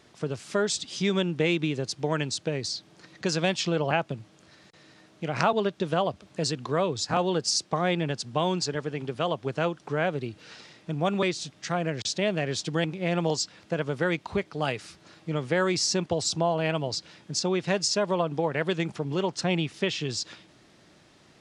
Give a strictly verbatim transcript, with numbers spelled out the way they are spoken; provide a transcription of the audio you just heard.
for the first human baby that's born in space, because eventually it'll happen. You know, how will it develop as it grows? How will its spine and its bones and everything develop without gravity? And one way to try and understand that is to bring animals that have a very quick life, you know, very simple, small animals. And so we've had several on board, everything from little tiny fishes